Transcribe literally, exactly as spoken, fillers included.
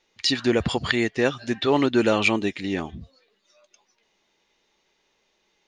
L'actif de la propriétaire détourne de l'argent des clients.